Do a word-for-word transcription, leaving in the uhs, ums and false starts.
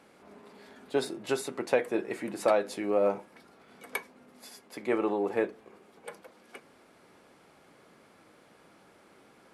Just just to protect it if you decide to uh, to give it a little hit.